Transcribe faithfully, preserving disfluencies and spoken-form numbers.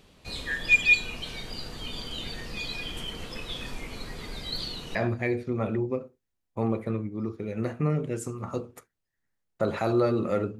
أهم حاجة في المقلوبة، هما كانوا بيقولوا كده إن إحنا لازم نحط في الحلة الأرض